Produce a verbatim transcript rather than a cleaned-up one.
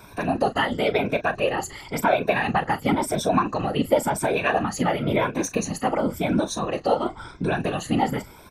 Con un total de veinte pateras. Esta veintena de embarcaciones se suman, como dices, a esa llegada masiva de inmigrantes que se está produciendo sobre todo durante los fines de